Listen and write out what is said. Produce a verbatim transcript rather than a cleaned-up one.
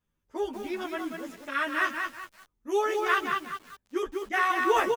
พรุ่งนี้มันเป็นเทศกาลนะรู้หรือยังหยุดยาวด้วย